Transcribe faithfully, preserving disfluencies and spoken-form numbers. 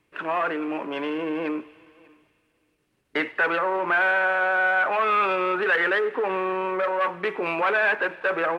المؤمنين اتبعوا ما أنزل إليكم من ربكم ولا تتبعوا